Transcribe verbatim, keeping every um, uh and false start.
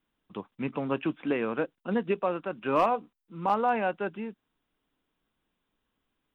또 미동다 주츠래요래. 아니 제빠다 드라 말라야다지